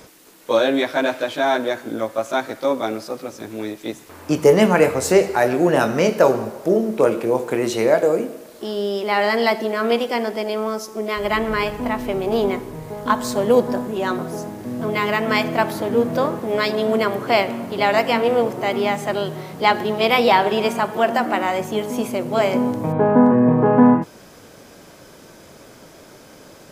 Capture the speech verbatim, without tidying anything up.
poder viajar hasta allá, el viaje, los pasajes, todo para nosotros es muy difícil. ¿Y tenés, María José, alguna meta, un punto al que vos querés llegar hoy? Y la verdad en Latinoamérica no tenemos una gran maestra femenina, absoluto, digamos. Una gran maestra absoluto, no hay ninguna mujer. Y la verdad que a mí me gustaría ser la primera y abrir esa puerta para decir sí se puede.